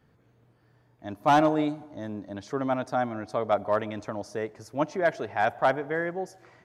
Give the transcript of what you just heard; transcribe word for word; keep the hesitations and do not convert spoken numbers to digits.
And finally, in, in a short amount of time, I'm going to talk about guarding internal state, because once you actually have private variables,